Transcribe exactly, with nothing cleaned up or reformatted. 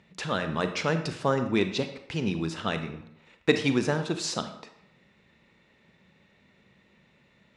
time I tried to find where Jack Penny was hiding, but he was out of sight.